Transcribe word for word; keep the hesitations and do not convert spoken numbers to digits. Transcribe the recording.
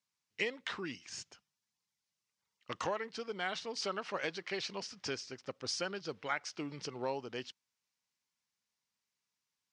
increased. According to the National Center for Educational Statistics, the percentage of black students enrolled at H